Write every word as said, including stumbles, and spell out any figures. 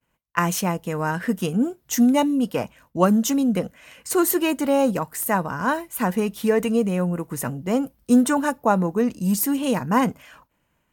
아시아계와 흑인, 중남미계, 원주민 등 소수계들의 역사와 사회 기여 등의 내용으로 구성된 인종학 과목을 이수해야만